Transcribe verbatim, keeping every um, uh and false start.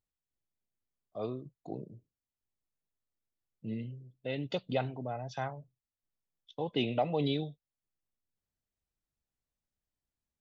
Ừ cũng ừ. Tên chức danh của bà là sao, số tiền đóng bao nhiêu?